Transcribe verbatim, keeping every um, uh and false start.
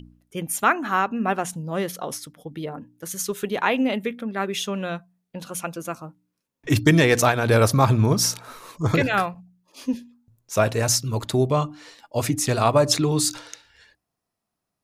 den Zwang haben, mal was Neues auszuprobieren. Das ist so für die eigene Entwicklung, glaube ich, schon eine interessante Sache. Ich bin ja jetzt einer, der das machen muss. Genau. Seit ersten Oktober offiziell arbeitslos.